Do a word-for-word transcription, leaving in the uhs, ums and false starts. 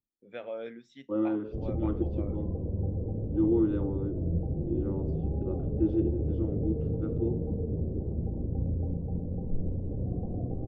vers euh, le site Ouais, ouais, A pour, euh, bah, effectivement, pour, euh, effectivement. L'euro, il est en, il est en- il a pris déjà, il est déjà en route vers toi.